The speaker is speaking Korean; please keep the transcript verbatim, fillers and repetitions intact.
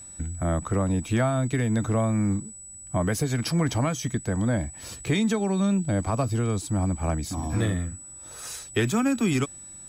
음. 어, 그런 이 뒤안길에 있는 그런 어, 메시지를 충분히 전할 수 있기 때문에 개인적으로는 네, 받아들여졌으면 하는 바람이 있습니다. 아, 네. 예전에도 이런